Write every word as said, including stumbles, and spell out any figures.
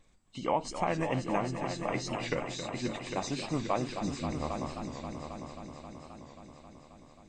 Die Ortsteile entlang des Weißen Tracks sind klassische Waldhufenläufer.